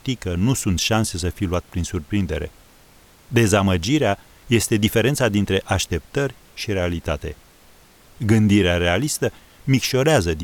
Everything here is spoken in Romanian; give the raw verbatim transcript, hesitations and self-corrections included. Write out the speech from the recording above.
știi că nu sunt șanse să fii luat prin surprindere. Dezamăgirea este diferența dintre așteptări și realitate. Gândirea realistă micșorează